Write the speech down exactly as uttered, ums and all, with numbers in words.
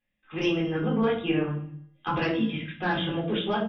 Временно вы блокированы. Обратитесь к старшему по